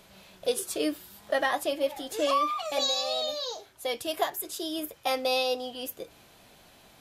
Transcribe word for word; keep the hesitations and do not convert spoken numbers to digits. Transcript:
is two about two fifty-two, and then so two cups of cheese, and then you use the